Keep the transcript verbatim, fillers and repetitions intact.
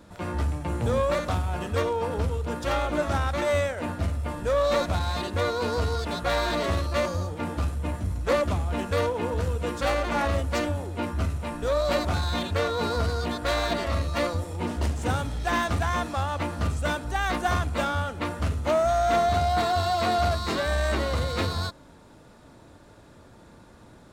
Nobody knows the trouble I bear. Nobody knows, nobody knows. Nobody knows the trouble I've been through. Nobody knows, nobody knows. Sometimes I'm up, sometimes I'm down. Oh, Jenny.